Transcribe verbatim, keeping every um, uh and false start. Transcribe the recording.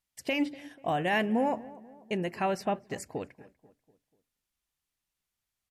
exchange, or learn more in the CowSwap Discord.